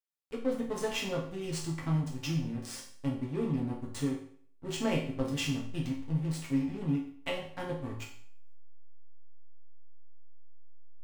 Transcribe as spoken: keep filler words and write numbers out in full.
It was the possession of these two kinds of genius, and the union of the two, which made the position of Egypt in history unique and unapproachable.